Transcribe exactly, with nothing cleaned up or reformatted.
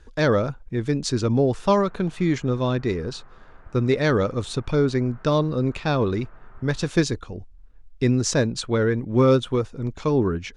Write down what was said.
Error evinces a more thorough confusion of ideas than the error of supposing Donne and Cowley metaphysical, in the sense wherein Wordsworth and Coleridge